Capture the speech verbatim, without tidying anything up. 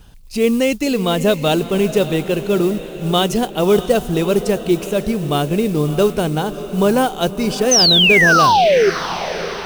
चेन्नईतील माझ्या बालपणीच्या बेकरकडून माझ्या आवडत्या फ्लेवरच्या केकसाठी मागणी नोंदवताना मला अतिशय आनंद झाला.